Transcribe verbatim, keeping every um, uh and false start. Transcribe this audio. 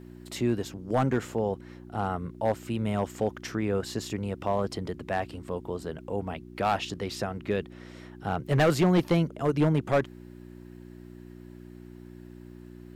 to this wonderful um, all-female folk trio. Sister Neapolitan did the backing vocals, and oh my gosh, did they sound good. Um, and that was the only thing, oh, the only part